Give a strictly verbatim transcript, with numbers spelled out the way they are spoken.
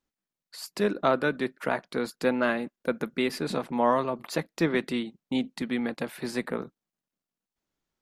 Still other detractors deny that the basis of moral objectivity need to be metaphysical.